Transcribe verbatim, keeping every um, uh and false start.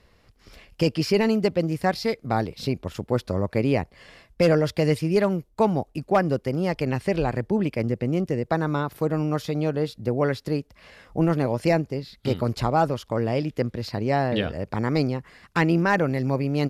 Que quisieran independizarse, vale, sí, por supuesto, lo querían. Pero los que decidieron cómo y cuándo tenía que nacer la República Independiente de Panamá fueron unos señores de Wall Street, unos negociantes que, mm. conchavados con la élite empresarial yeah. panameña, animaron el movimiento